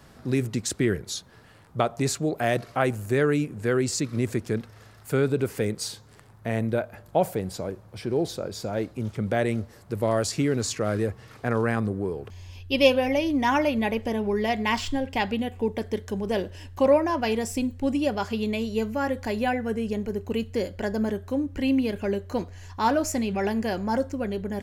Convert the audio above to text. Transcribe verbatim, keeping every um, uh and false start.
lived experience. But this will add a very, very significant further defence and uh, offence, I should also say, in combating the virus here in Australia and around the world. இதேவேளை நாளை நடைபெறவுள்ள national cabinet கூட்டத்திற்கு முதல் corona வைரஸின் புதிய வகையினை எவ்வாறு கையாள்வது என்பது குறித்து பிரதமருக்கும் பிரீமியர்களுக்கும் ஆலோசனை வழங்க மருத்துவ நிபுணர்